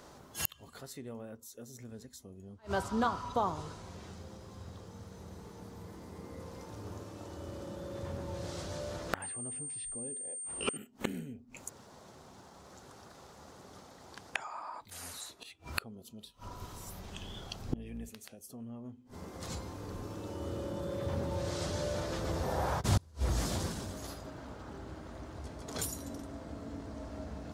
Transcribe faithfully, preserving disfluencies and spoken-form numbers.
Oh, krass, wie der aber als erstes Level sechs war wieder. I must not fall. Ah, hundertfünfzig Gold, ey. Ja, ich komm jetzt mit. Wenn ich den nächsten Sidestone habe.